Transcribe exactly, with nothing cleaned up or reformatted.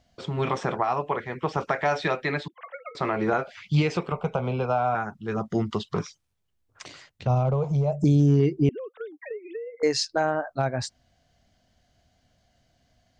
es muy reservado, por ejemplo, o sea, hasta cada ciudad tiene su propia personalidad y eso creo que también le da, le da puntos, pues. Claro, y, y, y lo otro increíble es la, la gastronomía